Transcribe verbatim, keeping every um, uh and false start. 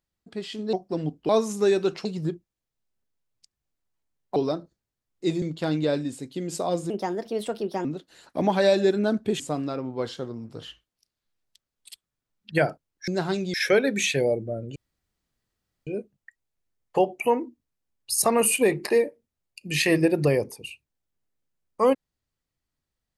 peşinde çokla mutlu. Az da ya da çok gidip olan evin imkan geldiyse, kimisi az imkandır, kimisi çok imkandır. Ama hayallerinden peş insanlar bu başarılıdır. Ya şimdi hangi şöyle bir şey var bence. Toplum sana sürekli bir şeyleri dayatır.